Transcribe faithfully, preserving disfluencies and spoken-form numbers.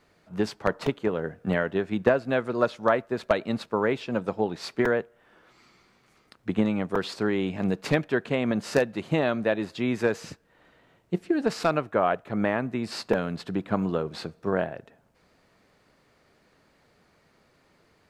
this particular narrative. He does nevertheless write this by inspiration of the Holy Spirit. Beginning in verse three, and the tempter came and said to him, that is Jesus, if you're the Son of God, command these stones to become loaves of bread.